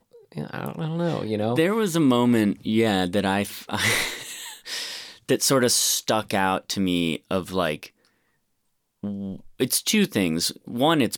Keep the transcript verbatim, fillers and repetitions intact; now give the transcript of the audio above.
I don't, I don't know, you know? There was a moment, yeah, that I, I that sort of stuck out to me of like, it's two things. One, it's